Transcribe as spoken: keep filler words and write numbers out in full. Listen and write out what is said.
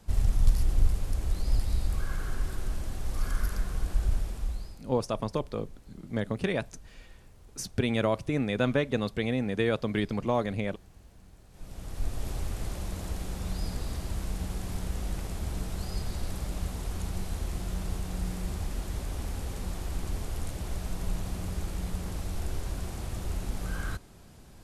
Och Staffanstorp då, mer konkret, springer rakt in i. Den väggen de springer in i, det är ju att de bryter mot lagen hela.